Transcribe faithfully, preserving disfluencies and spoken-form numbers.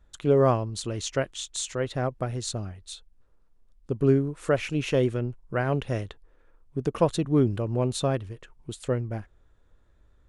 muscular arms lay stretched straight out by his sides. The blue, freshly shaven, round head, with the clotted wound on one side of it, was thrown back.